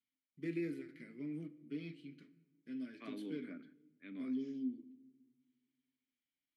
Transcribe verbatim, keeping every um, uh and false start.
Beleza, cara. Vamos, vamos bem aqui, então. É nóis. Falou, tô te esperando. Cara. É nóis. Falou.